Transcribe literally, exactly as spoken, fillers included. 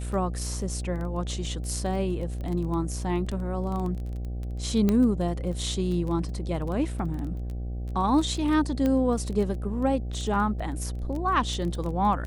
Frog's sister what she should say if anyone sang to her alone. She knew that if she wanted to get away from him, all she had to do was to give a great jump and splash into the water.